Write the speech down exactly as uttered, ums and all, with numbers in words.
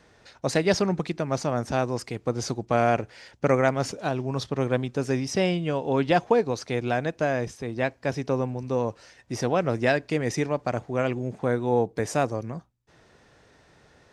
O sea, ya son un poquito más avanzados que puedes ocupar programas, algunos programitas de diseño o ya juegos que la neta, este, ya casi todo el mundo dice, bueno, ya que me sirva para jugar algún juego pesado, ¿no?